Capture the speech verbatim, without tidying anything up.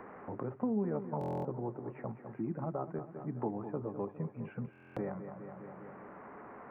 Престолу Ярославом Всеволодовичем, слід гадати, відбулося за зовсім іншим сценарієм.